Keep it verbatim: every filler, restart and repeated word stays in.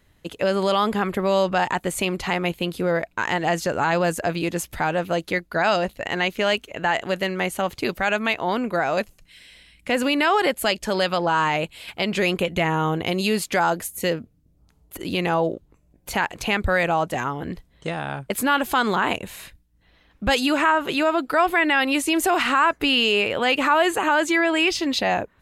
It was a little uncomfortable, but at the same time, I think you were, and as just, I was of you, just proud of like your growth. And I feel like that within myself too, proud of my own growth. Because we know what it's like to live a lie and drink it down and use drugs to, you know, ta- tamper it all down. Yeah. It's not a fun life. But you have you have a girlfriend now and you seem so happy. Like, how is how is your relationship?